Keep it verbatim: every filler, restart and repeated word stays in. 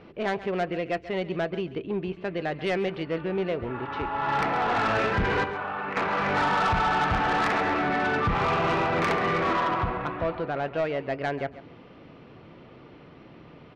e anche una delegazione di Madrid in vista della G M G del duemilaundici. Accolto dalla gioia e da grandi